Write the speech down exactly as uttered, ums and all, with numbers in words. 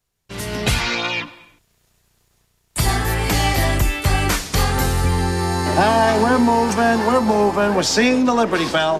Uh, we're moving, we're moving. We're seeing the Liberty Bell.